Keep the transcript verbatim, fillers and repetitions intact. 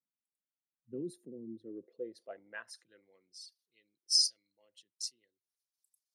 Those forms are replaced by masculine ones in Samogitian.